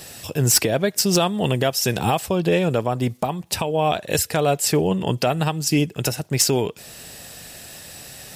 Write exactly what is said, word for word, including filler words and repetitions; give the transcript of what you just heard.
in Scareback zusammen und dann gab es den A F O L Day und da waren die Bump Tower Eskalationen und dann haben sie, und das hat mich so